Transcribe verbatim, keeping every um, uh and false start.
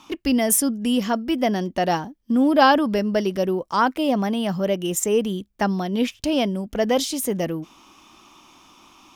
ತೀರ್ಪಿನ ಸುದ್ದಿ ಹಬ್ಬಿದ ನಂತರ ನೂರಾರು ಬೆಂಬಲಿಗರು ಆಕೆಯ ಮನೆಯ ಹೊರಗೆ ಸೇರಿ ತಮ್ಮ ನಿಷ್ಠೆಯನ್ನು ಪ್ರದರ್ಶಿಸಿದರು.